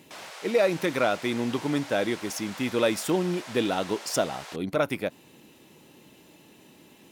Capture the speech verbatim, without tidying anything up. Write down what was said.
e le ha integrate in un documentario che si intitola I sogni del lago salato. In pratica